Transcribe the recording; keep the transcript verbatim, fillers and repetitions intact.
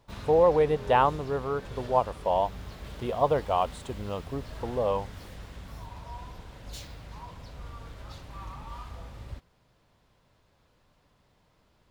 Four waded down the river to the waterfall. The other gods stood in a group below.